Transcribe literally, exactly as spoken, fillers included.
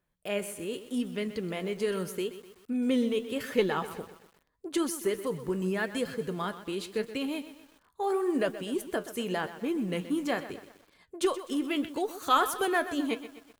ایسے ایونٹ مینیجروں سے ملنے کے خلاف ہوں جو صرف بنیادی خدمات پیش کرتے ہیں اور ان نفیس تفصیلات میں نہیں جاتے جو ایونٹ کو خاص بناتی ہیں۔